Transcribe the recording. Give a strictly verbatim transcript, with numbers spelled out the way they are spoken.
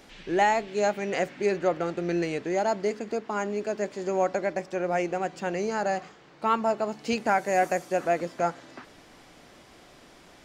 Lag या फिर F P S drop down तो मिल नहीं है। तो यार आप देख सकते हो पानी का टेक्सचर जो वाटर का टेक्सचर है भाई एकदम अच्छा नहीं आ रहा है, काम भर का बस ठीक ठाक है यार टेक्सचर पैक इसका।